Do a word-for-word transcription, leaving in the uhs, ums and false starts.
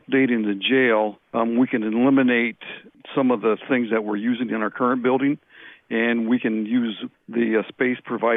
date in the jail, um, we can eliminate some of the things that we're using in our current building, and we can use the uh, space provided